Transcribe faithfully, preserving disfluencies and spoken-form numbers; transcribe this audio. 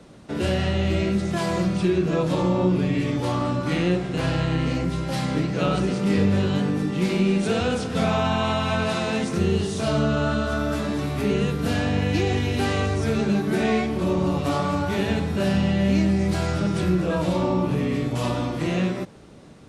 Thanks to the Holy One, give thanks, because He's given Jesus Christ His Son. Give thanks with a grateful heart, give thanks unto the Holy